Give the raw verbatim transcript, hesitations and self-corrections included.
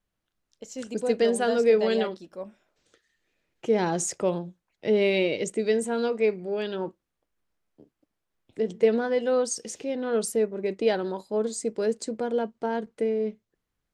Es el tipo Estoy de pensando preguntas que, que te haría bueno, Kiko. qué asco. Eh, estoy pensando que, bueno, el tema de los... Es que no lo sé, porque, tía, a lo mejor si puedes chupar la parte...